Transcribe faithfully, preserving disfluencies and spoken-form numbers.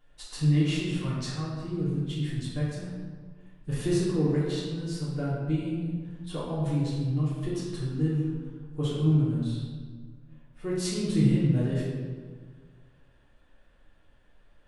tenacious vitality of the Chief Inspector, the physical wretchedness of that being, so obviously not fit to live, was ominous, for it seemed to him that if